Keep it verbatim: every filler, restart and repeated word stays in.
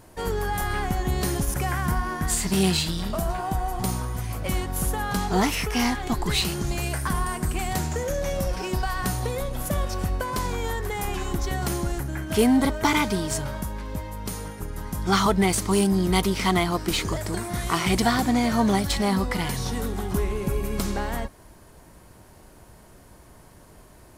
Svěží, lehké pokušení. Kinder Paradiso. Lahodné spojení nadýchaného piškotu a hedvábného mléčného krému.